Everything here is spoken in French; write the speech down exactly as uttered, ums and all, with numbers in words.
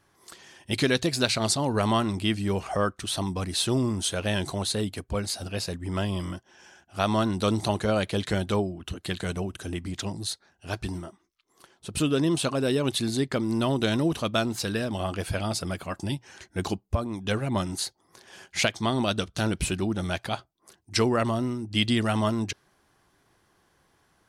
Et que le texte de la chanson « Ramon, give your heart to somebody soon » serait un conseil que Paul s'adresse à lui-même. Ramon, donne ton cœur à quelqu'un d'autre, quelqu'un d'autre que les Beatles, rapidement. Ce pseudonyme sera d'ailleurs utilisé comme nom d'un autre band célèbre en référence à McCartney, le groupe punk The Ramones. Chaque membre adoptant le pseudo de Maca. Joe Ramone, Dee Dee Ramone,